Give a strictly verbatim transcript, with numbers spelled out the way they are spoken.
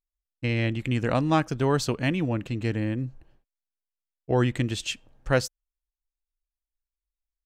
And you can either unlock the door so anyone can get in, or you can just press